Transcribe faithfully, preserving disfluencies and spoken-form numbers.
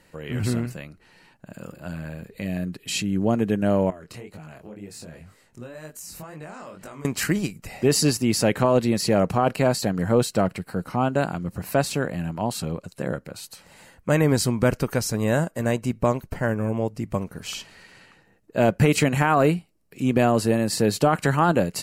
or mm-hmm. something. Uh, uh, and she wanted to know our take on it. What do you say? Let's find out. I'm intrigued. This is the Psychology in Seattle podcast. I'm your host, Doctor Kirk Honda. I'm a professor, and I'm also a therapist. My name is Humberto Castañeda, and I debunk paranormal debunkers. Uh, patron Hallie emails in and says, Doctor Honda,